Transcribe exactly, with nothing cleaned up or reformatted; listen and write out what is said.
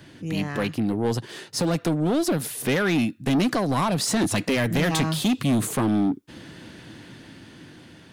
yeah. be breaking the rules. So like the rules are very, they make a lot of sense. Like they are there yeah. to keep you from